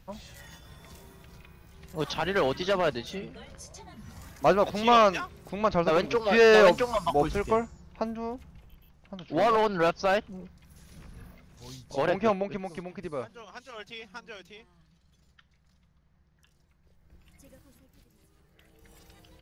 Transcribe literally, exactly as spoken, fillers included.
어? 어 자리를 어디 잡아야 되지? 마지막 궁만 궁만 잘 잡아. 왼쪽만 뒤에 왼쪽만 뭐 없을걸? 한주 한주 One on left side. 어, 몽키 형 몽키 몽키 몽키 디바. 한주 한주 얼티 한주 얼티.